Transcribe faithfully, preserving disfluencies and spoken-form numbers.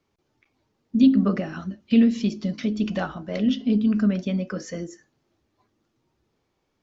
Dick Bogarde est le fils d'un critique d'art belge et d'une comédienne écossaise.